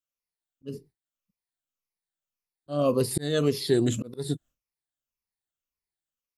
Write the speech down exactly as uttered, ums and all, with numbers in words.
بس اه بس هي مش مش مدرسة.